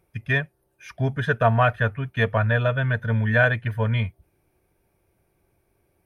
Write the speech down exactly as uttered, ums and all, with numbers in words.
σκούπισε τα μάτια του και επανέλαβε με τρεμουλιάρικη φωνή: